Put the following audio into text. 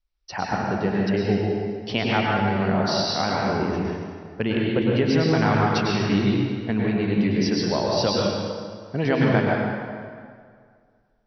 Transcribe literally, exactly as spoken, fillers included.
tap at the dinner table. Can't happen anywhere else, I don't believe. But he, but he gives them an opportunity, and we need to do this as well. So I'm going to jump back up.